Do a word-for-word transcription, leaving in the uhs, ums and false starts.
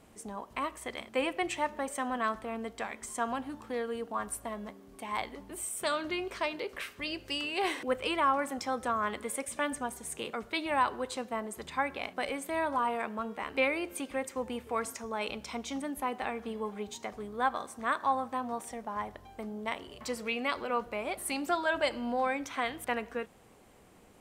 It's no accident. They have been trapped by someone out there in the dark, someone who clearly wants them dead. This is sounding kinda creepy. With eight hours until dawn, the six friends must escape or figure out which of them is the target. But is there a liar among them? Buried secrets will be forced to light and tensions inside the R V will reach deadly levels. Not all of them will survive the night. Just reading that little bit seems a little bit more intense than a good